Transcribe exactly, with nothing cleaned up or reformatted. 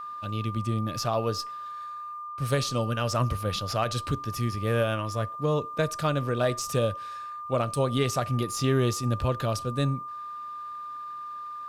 I need to be doing that. So I was professional when I was unprofessional. So I just put the two together and I was like, well, that kind of relates to what I'm talking. Yes, I can get serious in the podcast, but then